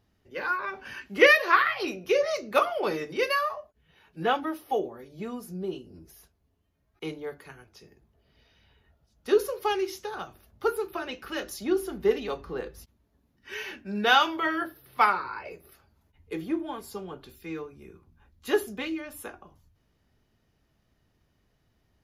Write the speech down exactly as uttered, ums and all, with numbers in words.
Y'all, get hype. Get it going, you know? Number four, use memes in your content. Do some funny stuff. Put some funny clips. Use some video clips. Number five, if you want someone to feel you, just be yourself.